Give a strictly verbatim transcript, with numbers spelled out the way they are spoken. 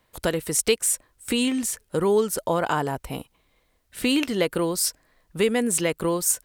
مختلف sticks, fields, rules اور آلات ہیں فیلڈ لیکروس ویمنز لیکروس